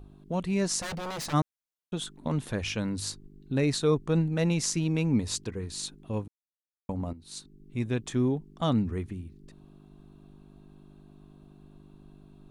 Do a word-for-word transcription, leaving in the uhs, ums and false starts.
What he has said in his unconscious confessions lays open many seeming mysteries of romance, hitherto unrevealed.